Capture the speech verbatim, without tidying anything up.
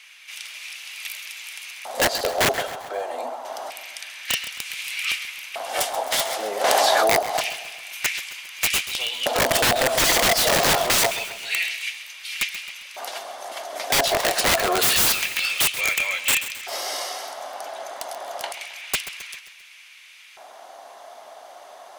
That's the wood burning. That's cool. That's what looks like a resistor. Bright orange.